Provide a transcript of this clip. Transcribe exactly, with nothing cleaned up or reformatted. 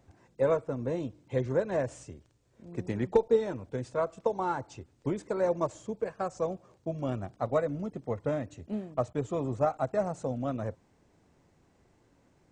ela também rejuvenesce, uhum. que tem licopeno, tem extrato de tomate, por isso que ela é uma super ração humana. Agora é muito importante uhum. as pessoas usar até a ração humana